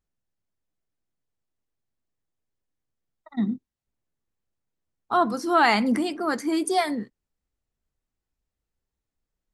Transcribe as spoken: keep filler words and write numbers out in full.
嗯，哦，不错哎，你可以给我推荐。